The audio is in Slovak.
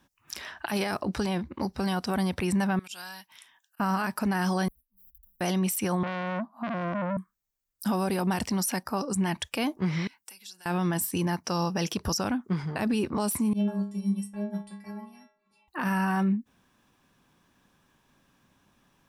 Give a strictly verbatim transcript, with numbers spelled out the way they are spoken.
A ja úplne, úplne otvorene priznávam, že ako náhle veľmi silno hovorí o Martinus ako značke, uh-huh. takže dávame si na to veľký pozor, uh-huh. aby vlastne nemal tie nesprávne očakávania. A